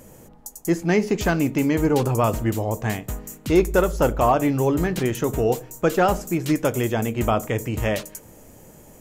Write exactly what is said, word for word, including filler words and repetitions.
इस नई शिक्षा नीति में विरोधाभास भी बहुत हैं। एक तरफ सरकार इनरोलमेंट रेशो को पचास फीसदी तक ले जाने की बात कहती है,